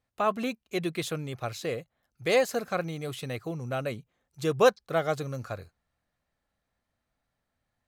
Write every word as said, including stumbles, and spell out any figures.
Public एडुकेसननि फारसे बे सोरखारनि नेवसिनायखौ नुनानै जोबोद रागा जोंनो ओंखारो!